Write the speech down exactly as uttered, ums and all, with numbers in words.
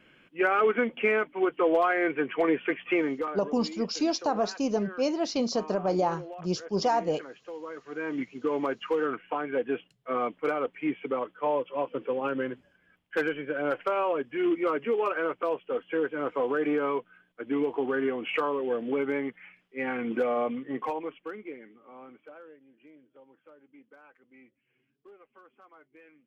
Yeah, I was in camp with the Lions in twenty sixteen and got. La construcció està bastida en pedra sense treballar, disposada. I still write for them. You can go on my Twitter and find that I just uh, put out a piece about college offensive linemen transitioning to N F L. I do, you know, I do a lot of N F L stuff, Sirius N F L radio. I do local radio in Charlotte where I'm living, and um, I'm calling the spring game on Saturday in Eugene. So I'm excited to be back. It'll be really the first time I've been